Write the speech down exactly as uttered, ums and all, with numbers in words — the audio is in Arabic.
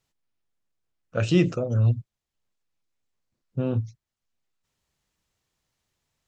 اكيد طبعا. مم.